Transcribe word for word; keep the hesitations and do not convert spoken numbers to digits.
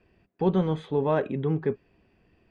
Подано слова і думки